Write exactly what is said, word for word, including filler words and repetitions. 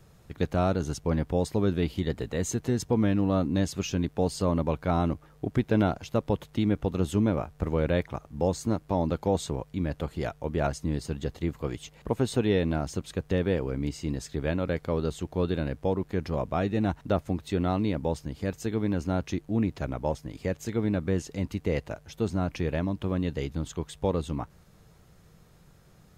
Sekretara za spoljne poslove dve hiljade desete. spomenula nesvršeni posao na Balkanu. Upitana šta pod time podrazumeva, prvo je rekla Bosna, pa onda Kosovo i Metohija, objasnio je Srđa Trivković. Profesor je na Srpska te ve u emisiji Neskriveno rekao da su kodirane poruke Joea Bajdena da funkcionalnija Bosna i Hercegovina znači unitarna Bosna i Hercegovina bez entiteta, što znači remontovanje Dejtonskog sporazuma.